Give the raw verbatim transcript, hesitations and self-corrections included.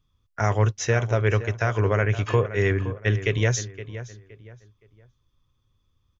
agortzear da beroketa globalarekiko epelkeriaz